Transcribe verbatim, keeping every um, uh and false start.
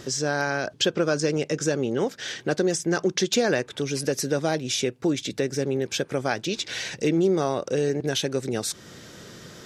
za przeprowadzenie egzaminów. Natomiast nauczyciele, którzy zdecydowali się pójść i te egzaminy przeprowadzić, mimo naszego wniosku,